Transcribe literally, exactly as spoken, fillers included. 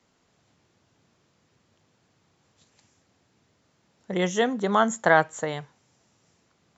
режим демонстрации